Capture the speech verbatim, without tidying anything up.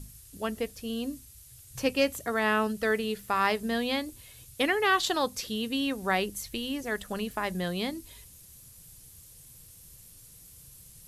one fifteen. Tickets around thirty-five million. International T V rights fees are twenty-five million.